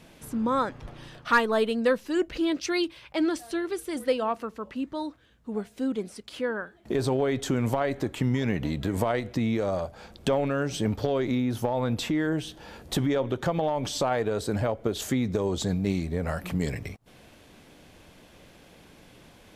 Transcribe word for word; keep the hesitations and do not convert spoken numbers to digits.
month, highlighting their food pantry and the services they offer for people who are food insecure. It's a way to invite the community, to invite the uh, donors, employees, volunteers to be able to come alongside us and help us feed those in need in our community.